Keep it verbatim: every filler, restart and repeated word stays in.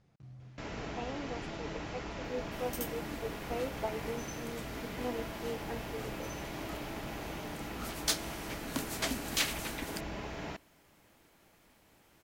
The aim was to effectively prohibit the trade by linking it economically unfeasible.